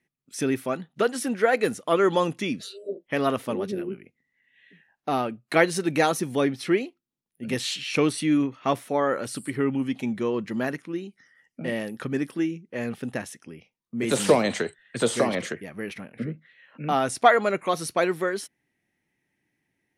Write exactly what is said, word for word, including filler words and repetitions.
silly fun. Dungeons and Dragons, Honor Among Thieves. Had a lot of fun watching mm-hmm. that movie. Uh, Guardians of the Galaxy Volume three. It gets, shows you how far a superhero movie can go dramatically and comedically and fantastically. Amazing. It's a strong entry. It's a strong very, entry. Yeah, very strong entry. Mm-hmm. Uh, Spider-Man Across the Spider-Verse.